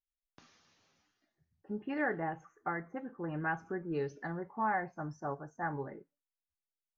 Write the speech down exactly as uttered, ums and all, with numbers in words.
Computer desks are typically mass-produced and require some self-assembly.